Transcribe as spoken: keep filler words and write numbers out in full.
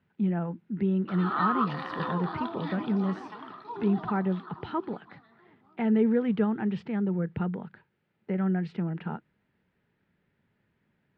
you know, being in an audience with other people? Don't you miss being part of a public? And they really don't understand the word public. They don't understand what I'm talking.